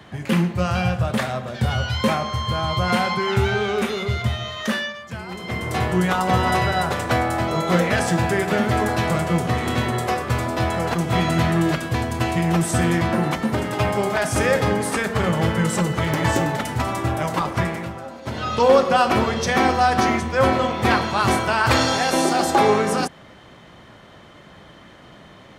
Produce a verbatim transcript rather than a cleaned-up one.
Punhalada, não conhece o perdão quando o rio, quando o rio, rio seco, como é seco o sertão, meu sorriso é uma pena. Toda noite ela diz pra eu não me afastar, essas coisas.